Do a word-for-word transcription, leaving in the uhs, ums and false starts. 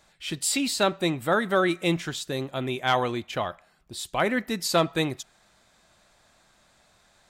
should see something very, very interesting on the hourly chart. The spider did something. It's